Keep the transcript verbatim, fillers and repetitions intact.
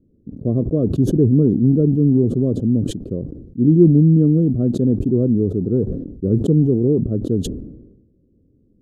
과학과 기술의 힘을 인간적 요소와 접목시켜 인류 문명의 발전에 필요한 요소들을 열정적으로 발전시켜